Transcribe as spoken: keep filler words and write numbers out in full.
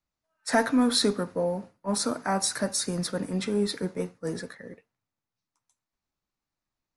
Tecmo Super Bowl also adds cutscenes when injuries or big plays occurred.